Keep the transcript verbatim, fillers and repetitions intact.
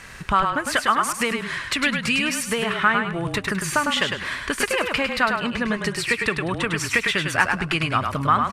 departments to ask them to reduce their high water consumption. The City of Cape Town implemented stricter water restrictions at the beginning of the month.